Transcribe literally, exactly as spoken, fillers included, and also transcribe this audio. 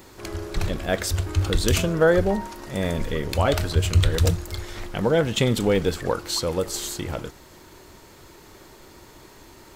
an X position variable and a Y position variable. And we're going to have to change the way this works. So let's see how to